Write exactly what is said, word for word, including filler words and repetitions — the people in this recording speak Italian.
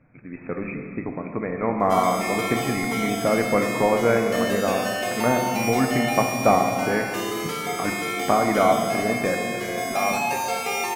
di vista logistico quantomeno, ma il modo semplice di comunicare qualcosa in maniera, secondo me, molto impattante, al pari da praticamente l'arte